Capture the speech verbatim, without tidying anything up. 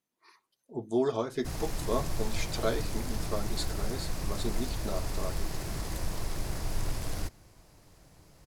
Obwohl häufig Opfer von Streichen im Freundeskreis, was ihm nicht nachtragend.